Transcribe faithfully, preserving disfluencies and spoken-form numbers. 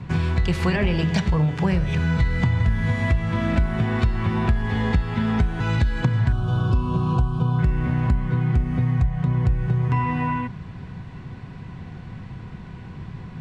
que fueron electas por un pueblo.